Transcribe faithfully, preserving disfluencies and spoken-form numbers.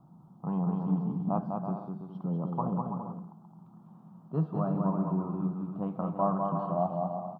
I mean, it's easy. That's, that's just straight up plain. This way, what we do is we take our barbecue sauce